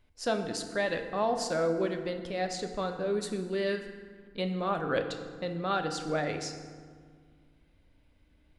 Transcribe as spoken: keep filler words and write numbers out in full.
Some discredit also would have been cast upon those who live in moderate and modest ways.